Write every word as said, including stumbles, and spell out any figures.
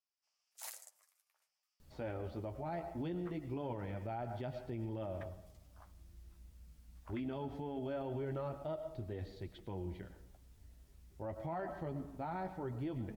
To the white windy glory of thy justing love. We know full well we're not up to this exposure. For apart from thy forgiveness,